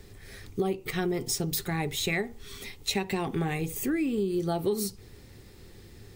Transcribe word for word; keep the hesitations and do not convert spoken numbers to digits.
Like, comment, subscribe, share. Check out my three levels